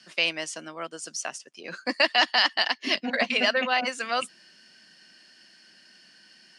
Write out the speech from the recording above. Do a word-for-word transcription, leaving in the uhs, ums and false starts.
famous and the world is obsessed with you. Right? Otherwise, most